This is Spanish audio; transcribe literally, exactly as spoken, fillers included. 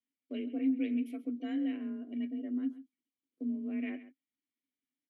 Por, por ejemplo, en mi facultad, la, en la carrera más como barata,